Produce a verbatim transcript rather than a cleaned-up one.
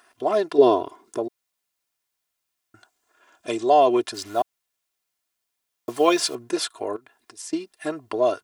Blind law, the a law which is not the voice of discord, deceit, and blood.